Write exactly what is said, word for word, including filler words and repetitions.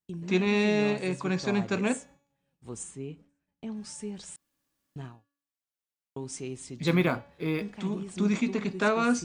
e ¿Tiene eh, maravilhosas conexión a internet? vitórias. Você é um ser sensacional. Trouxe a esse Ya dia mira, um eh, tú, tú carisma dijiste que todo estabas